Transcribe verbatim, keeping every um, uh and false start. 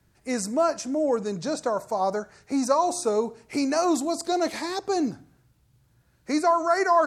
is much more than just our Father. He's also, He knows what's going to happen. He's our radar